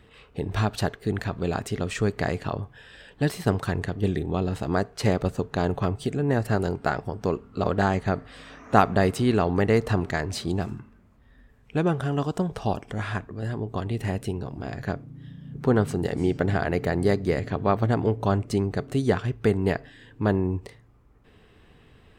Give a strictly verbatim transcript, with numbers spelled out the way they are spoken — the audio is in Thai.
เห็นภาพชัดขึ้นครับเวลาที่เราช่วยไกด์เขาและที่สำคัญครับอย่าลืมว่าเราสามารถแชร์ประสบการณ์ความคิดและแนวทางต่างๆของตัวเราได้ครับตราบใดที่เราไม่ได้ทำการชี้นำและบางครั้งเราก็ต้องถอดรหัสวัฒนธรรมองค์กรที่แท้จริงออกมาครับผู้นำส่วนใหญ่มีปัญหาในการแยกแยะครับว่าวัฒนธรรมองค์กรจริงกับที่อยากให้เป็นเนี่ยมัน